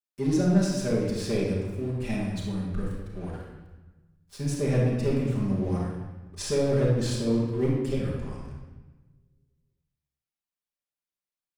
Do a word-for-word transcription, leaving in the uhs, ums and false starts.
It is unnecessary to say that the four cannons were in perfect order. Since they had been taken from the water, the sailor had bestowed great care upon them.